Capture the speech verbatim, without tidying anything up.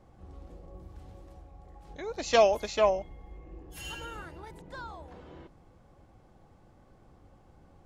哎，在笑，在笑。